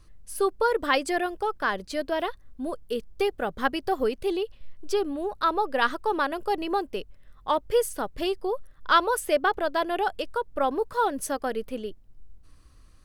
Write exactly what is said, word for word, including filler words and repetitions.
ସୁପରଭାଇଜରଙ୍କ କାର୍ଯ୍ୟ ଦ୍ୱାରା ମୁଁ ଏତେ ପ୍ରଭାବିତ ହୋଇଥିଲି ଯେ ମୁଁ ଆମ ଗ୍ରାହକମାନଙ୍କ ନିମନ୍ତେ ଅଫିସ୍ ସଫେଇକୁ ଆମ ସେବା ପ୍ରଦାନର ଏକ ପ୍ରମୁଖ ଅଂଶ କରିଥିଲି।